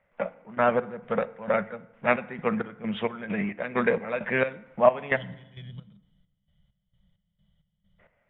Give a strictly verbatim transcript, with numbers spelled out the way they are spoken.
உண்ணாவிரத போராட்டம் நடத்தி கொண்டிருக்கும் சூழ்நிலை, தங்களுடைய வழக்குகள் வவுனியா